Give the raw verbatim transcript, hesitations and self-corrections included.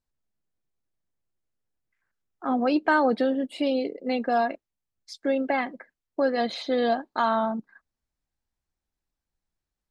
嗯，我一般我就是去那个 Spring Bank，或者是啊、